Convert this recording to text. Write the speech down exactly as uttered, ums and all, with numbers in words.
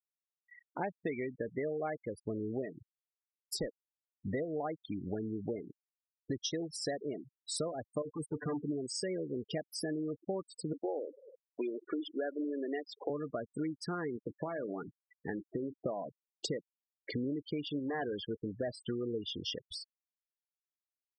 I figured that they'll like us when we win. Tip: they'll like you when you win. The chill set in, so I focused the company on sales and kept sending reports to the board. We increased revenue in the next quarter by three times the prior one, and things thawed. Tip: communication matters with investor relationships.